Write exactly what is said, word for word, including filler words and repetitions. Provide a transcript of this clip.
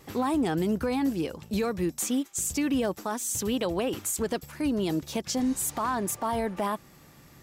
Langham in Grandview. Your boutique Studio Plus suite awaits with a premium kitchen, spa-inspired bath,